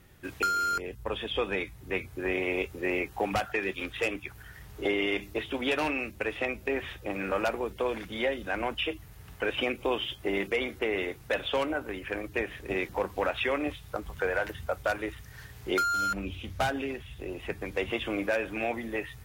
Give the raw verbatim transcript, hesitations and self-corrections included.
eh, proceso de, de, de, de combate del incendio. Eh, estuvieron presentes en lo largo de todo el día y la noche trescientas veinte personas de diferentes eh, corporaciones, tanto federales, estatales eh, como municipales, eh, setenta y seis unidades móviles